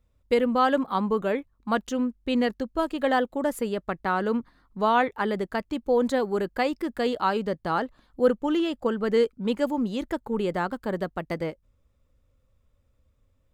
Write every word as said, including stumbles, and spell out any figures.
பெரும்பாலும் அம்புகள் மற்றும் பின்னர் துப்பாக்கிகளால் கூட செய்யப்பட்டாலும், வாள் அல்லது கத்தி போன்ற ஒரு கைக்கு-கை ஆயுதத்தால் ஒரு புலியைக் கொல்வது மிகவும் ஈர்க்கக்கூடியதாகக் கருதப்பட்டது.